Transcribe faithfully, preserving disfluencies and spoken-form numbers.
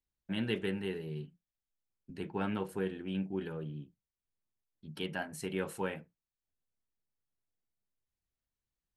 También depende de, de cuándo fue el vínculo y, y qué tan serio fue.